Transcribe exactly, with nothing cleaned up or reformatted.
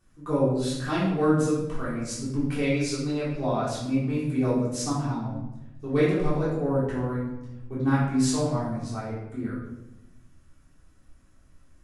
Goals, kind words of praise, the bouquets and the applause made me feel that somehow the way to public oratory would not be so hard as I had feared.